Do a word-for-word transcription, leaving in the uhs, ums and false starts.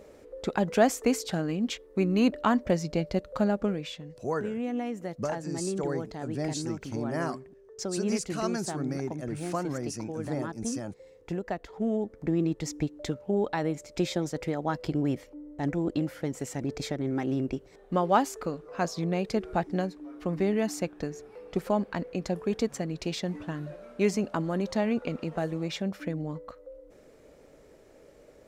To address this challenge, we need unprecedented collaboration. Porter, we realized that as Malindi Water, we cannot go alone. Out. So we so needed to do some were made at a fundraising event in San to look at who do we need to speak to, who are the institutions that we are working with, and who influences sanitation in Malindi. MAWASCO has united partners from various sectors to form an integrated sanitation plan using a monitoring and evaluation framework.